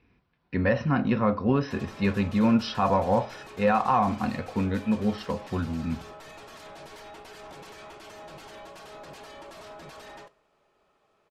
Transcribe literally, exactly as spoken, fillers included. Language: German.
Gemessen an ihrer Größe ist die Region Chabarowsk eher arm an erkundeten Rohstoffvolumen.